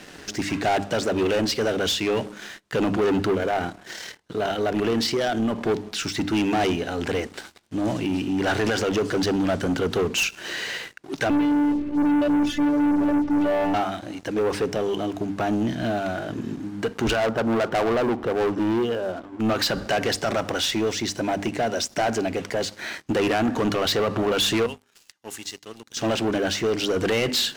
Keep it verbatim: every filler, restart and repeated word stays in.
justificar actes de violència, d'agressió que no podem tolerar. La, la violència no pot substituir mai el dret, no? I, i les regles del joc que ens hem donat entre tots. També, ah, i també ho ha fet el, el company, eh, de posar damunt la taula el que vol dir eh, no acceptar aquesta repressió sistemàtica d'estats, en aquest cas d'Iran, contra la seva població, o fins i tot el que són les vulneracions de drets